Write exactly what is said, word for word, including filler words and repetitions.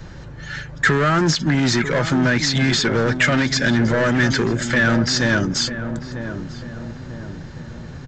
Quran's music often makes use of electronics and environmental found sounds.